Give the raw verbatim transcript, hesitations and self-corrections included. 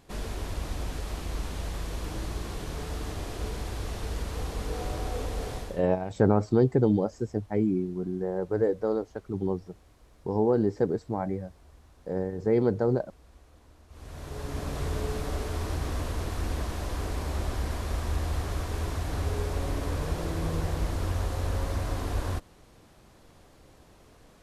آه، عشان عثمان كان المؤسس الحقيقي واللي بدأ الدولة بشكل منظم، وهو اللي ساب اسمه عليها. آه، زي ما الدولة